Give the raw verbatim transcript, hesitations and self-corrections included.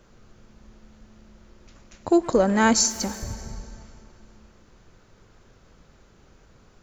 кукла настя